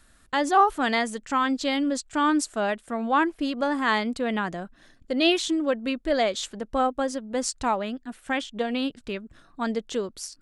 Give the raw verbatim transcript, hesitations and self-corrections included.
As often as the truncheon was transferred from one feeble hand to another, the nation would be pillaged for the purpose of bestowing a fresh donative on the troops.